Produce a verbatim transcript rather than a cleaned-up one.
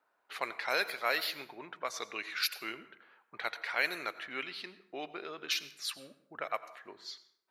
von kalkreichem Grundwasser durchströmt und hat keinen natürlichen oberirdischen Zu- oder Abfluss.